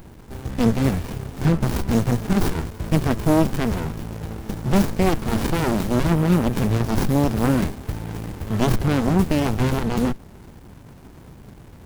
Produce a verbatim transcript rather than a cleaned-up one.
Again, purpose and compressor is a key symbol. This vehicle shows low mileage and has a smooth ride. This car won't be available